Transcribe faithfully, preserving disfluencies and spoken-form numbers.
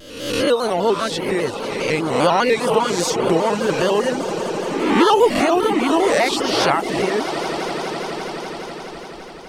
killing a whole bunch of kids. And y'all niggas don't even storm the building. You know who killed him? You know who actually shot the kid?